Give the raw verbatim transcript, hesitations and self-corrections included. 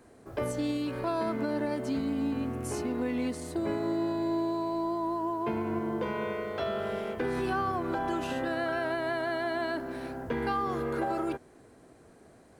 Тихо бродить в лесу, я в душе как в руке.